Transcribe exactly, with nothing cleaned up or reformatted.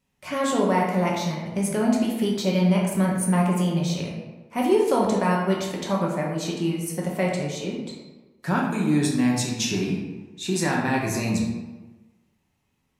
Casual wear collection is going to be featured in next month's magazine issue. Have you thought about which photographer we should use for the photo shoot? Can't we use Nancy Chi? She's our magazine's...